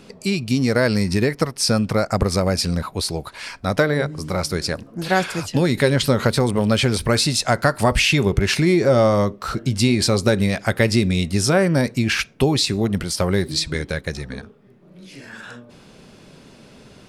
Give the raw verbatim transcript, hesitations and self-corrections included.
и генеральный директор Центра образовательных услуг. Наталья, здравствуйте. Здравствуйте. Ну и, конечно, хотелось бы вначале спросить, а как вообще вы пришли э, к идее создания Академии дизайна и что сегодня представляет из себя эта Академия?